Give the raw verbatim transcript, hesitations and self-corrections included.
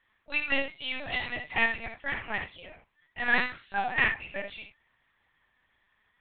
We missed you, and it's having a friend like you. And I'm so happy that you